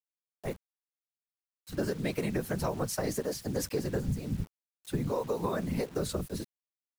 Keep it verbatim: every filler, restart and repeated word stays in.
right? So does it make any difference how much size it is? In this case, it doesn't seem. So you go, go, go and hit those surfaces.